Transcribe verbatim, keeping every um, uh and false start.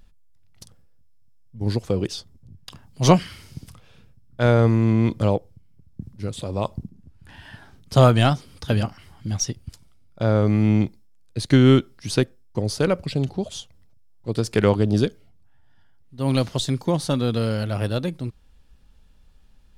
Bonjour Fabrice. Bonjour. Euh, alors, déjà, ça va ? Ça va bien, très bien, merci. Euh, est-ce que tu sais quand c'est la prochaine course ? Quand est-ce qu'elle est organisée ? Donc la prochaine course de, de la Redadec, donc